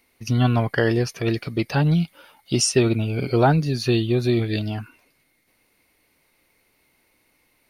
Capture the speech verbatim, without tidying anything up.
Соединенного Королевства Великобритании и Северной Ирландии за ее заявление.